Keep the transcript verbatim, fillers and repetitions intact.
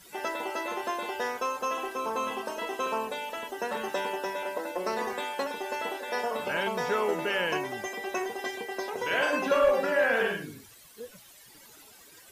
Banjo Ben. Banjo Ben.